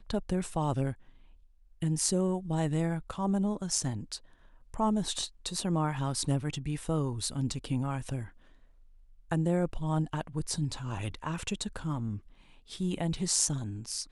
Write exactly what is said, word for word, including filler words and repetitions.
up their father, and so, by their communal assent, promised to Sir Marhaus never to be foes unto King Arthur. And thereupon at Whitsuntide, after to come, he and his sons,